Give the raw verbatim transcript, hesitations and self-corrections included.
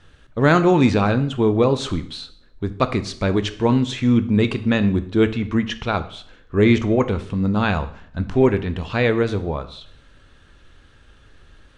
Around all these islands were well sweeps, with buckets by which bronze-hued naked men with dirty breech-clouts raised water from the Nile and poured it into higher reservoirs.